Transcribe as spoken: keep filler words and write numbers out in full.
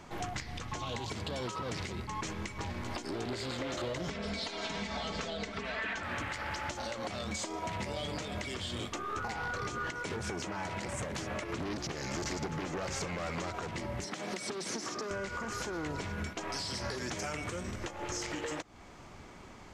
Hi, this is Gary Crosby. Well, this is Rico. I'm on a lot of medication. Hi, this is my professor. Richard, this is the big Rastaman Maccabee. This is Sister Kofu. This is Eddie Tanton speaking.